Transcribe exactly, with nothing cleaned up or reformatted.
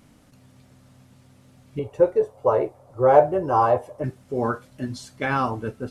He took his plate, grabbed a knife and fork and scowled at the